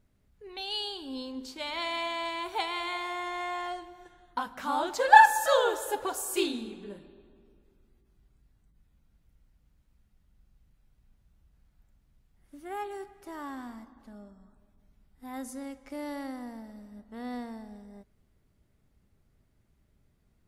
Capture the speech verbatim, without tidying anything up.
Accalte la source possible. Valutato as a good.